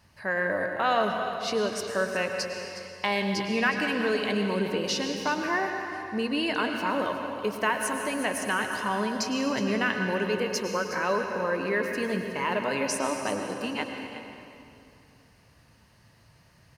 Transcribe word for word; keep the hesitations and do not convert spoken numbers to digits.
her, oh, she looks perfect, and you're not getting really any motivation from her, maybe unfollow. If that's something that's not calling to you and you're not motivated to work out, or you're feeling bad about yourself by looking at